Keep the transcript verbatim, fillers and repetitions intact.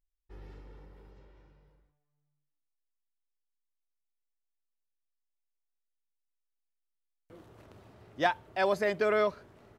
Ja, er was zijn terug.